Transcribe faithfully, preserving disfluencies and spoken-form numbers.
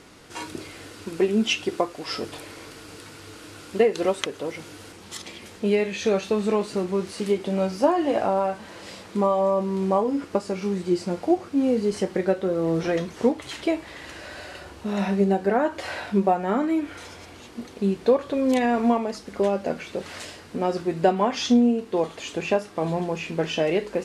блинчики покушают. Да и взрослые тоже. Я решила, что взрослые будут сидеть у нас в зале, а малых посажу здесь на кухне. Здесь я приготовила уже им фруктики, виноград, бананы. И торт у меня мама испекла, так что у нас будет домашний торт, что сейчас, по-моему, очень большая редкость.